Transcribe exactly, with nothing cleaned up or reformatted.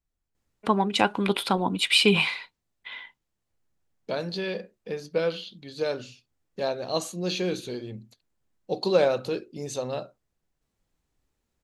Yapamam, hiç aklımda tutamam hiçbir şeyi. Bence ezber güzel. Yani aslında şöyle söyleyeyim. Okul hayatı insana